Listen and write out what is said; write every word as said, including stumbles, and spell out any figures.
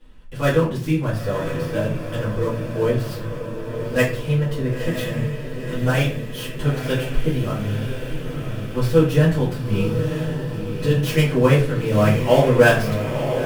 If I don't deceive myself, he said, in a broken voice, as I came into the kitchen, the night took such pity on me, was so gentle to me, didn't shrink away from me like all the rest,